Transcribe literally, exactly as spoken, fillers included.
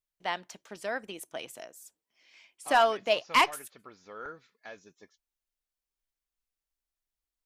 them to preserve these places. So um, it's they also ex- harder to preserve as it's. Ex-